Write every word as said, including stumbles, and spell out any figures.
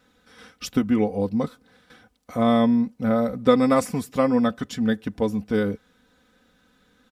što je bilo odmah. Um, da na naslovnu stranu nakačim neke poznate